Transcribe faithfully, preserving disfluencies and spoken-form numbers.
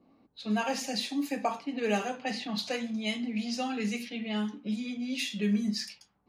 Son arrestation fait partie de la répression stalinienne visant les écrivains yiddish de Minsk.